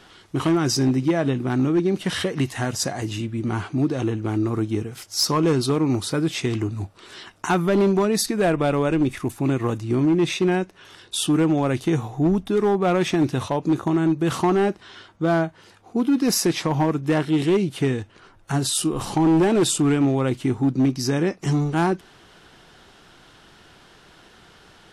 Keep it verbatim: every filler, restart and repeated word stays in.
میخوایم از زندگی علی البنا بگیم که خیلی ترس عجیبی محمود علی البنا رو گرفت. سال هزار و نهصد و چهل و نه اولین باری است که در برابر میکروفون رادیو می نشیند، سوره مبارکه هود رو براش انتخاب میکنن بخواند و حدود سه چهار دقیقه‌ای که از خواندن سوره مبارکه هود میگذره انقدر